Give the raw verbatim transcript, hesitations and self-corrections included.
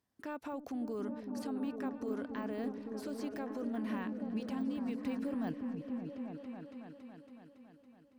का-फावखुंगुर शम्मी कापुर आरो शशि कापुरमोनहा बिथांनि बिबथैफोरमोन।